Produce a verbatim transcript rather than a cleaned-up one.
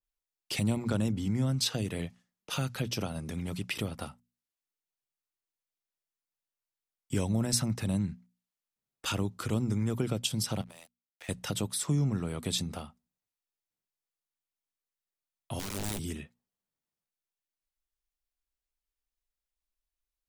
개념 간의 미묘한 차이를 파악할 줄 아는 능력이 필요하다. 영혼의 상태는 바로 그런 능력을 갖춘 사람의 배타적 소유물로 여겨진다. 어른의 일.